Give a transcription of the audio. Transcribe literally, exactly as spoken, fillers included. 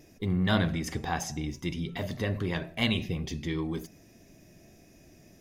In none of these capacities did he evidently have anything to do with